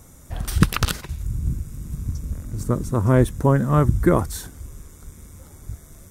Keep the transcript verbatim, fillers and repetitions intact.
because that's the highest point I've got.